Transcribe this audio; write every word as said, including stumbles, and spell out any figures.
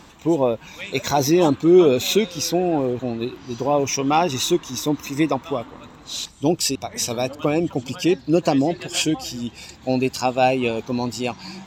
pour euh, écraser un peu euh, ceux qui sont, euh, ont des, des droits au chômage et ceux qui sont privés d'emploi, quoi. Donc c'est, ça va être quand même compliqué, notamment pour ceux qui ont des travails, euh, comment dire,